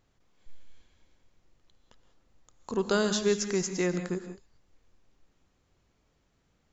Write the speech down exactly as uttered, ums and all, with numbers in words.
крутая шведская стенка